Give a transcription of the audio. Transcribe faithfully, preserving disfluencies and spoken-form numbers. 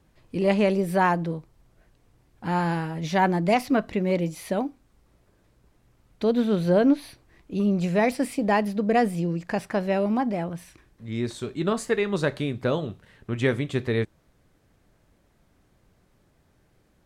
Ele é realizado ah, já na décima primeira edição, todos os anos, em diversas cidades do Brasil, e Cascavel é uma delas. Isso. E nós teremos aqui, então, no dia vinte e três